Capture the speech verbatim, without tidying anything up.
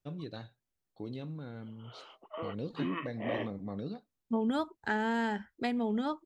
Nhóm gì ta? Của nhóm um, màu nước hả? Ban ban màu, màu nước á. Màu nước à, bên màu nước.